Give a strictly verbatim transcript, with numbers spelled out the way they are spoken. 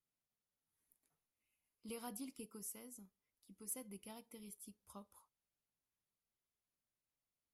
L'héraldique écossaise, qui possède des caractéristiques propres.